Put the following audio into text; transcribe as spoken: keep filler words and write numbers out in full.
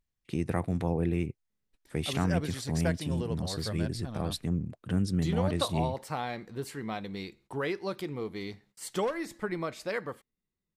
que Dragon Ball ele foi extremamente influente em nossas vidas e tal. Tenho grandes memórias de... all-time, this reminded me, great looking movie, story's pretty much there, but